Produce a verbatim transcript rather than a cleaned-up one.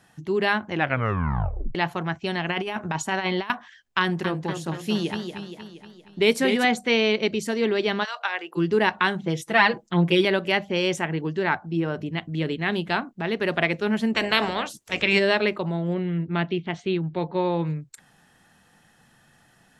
cultura de la, de la formación agraria basada en la antroposofía. De hecho, de hecho, yo a este episodio lo he llamado agricultura ancestral, aunque ella lo que hace es agricultura biodina- biodinámica, ¿vale? Pero para que todos nos entendamos, he querido darle como un matiz así un poco